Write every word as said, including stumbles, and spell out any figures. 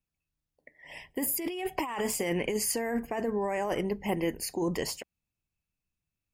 The City of Pattison is served by the Royal Independent School District.